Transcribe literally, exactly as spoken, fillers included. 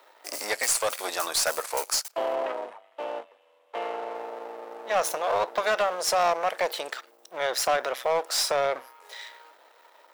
Jaka jest twoja odpowiedzialność CyberFox? Jasne, no odpowiadam za marketing w CyberFox.